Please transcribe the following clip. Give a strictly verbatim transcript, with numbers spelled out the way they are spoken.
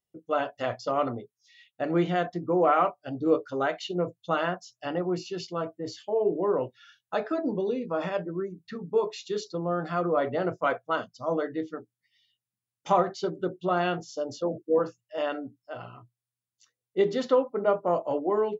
plant taxonomy. And we had to go out and do a collection of plants. And it was just like this whole world. I couldn't believe I had to read two books just to learn how to identify plants, all their different parts of the plants and so forth. And uh, it just opened up a, a world